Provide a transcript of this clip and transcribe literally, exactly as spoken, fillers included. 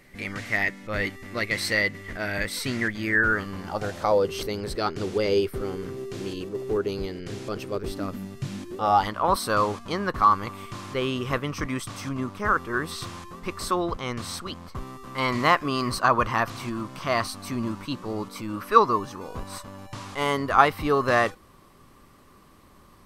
Gamercat, but like I said, uh, senior year and other college things got in the way from me recording and a bunch of other stuff. Uh, and also, in the comic, they have introduced two new characters, Pixel and Sweet. And that means I would have to cast two new people to fill those roles. And I feel that